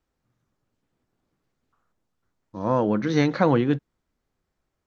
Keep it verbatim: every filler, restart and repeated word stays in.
哦，我之前看过一个，